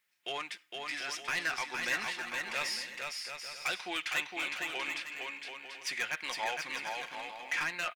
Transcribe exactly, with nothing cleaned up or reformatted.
Und, und dieses und eine Argument, Argument dass, dass, dass Alkohol trinken und, und, und, und Zigaretten rauchen, rauchen keine